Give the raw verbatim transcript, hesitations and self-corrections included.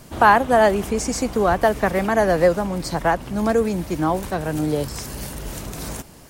Part de l'edifici situat al carrer Mare de Déu de Montserrat, número vint-i-nou de Granollers.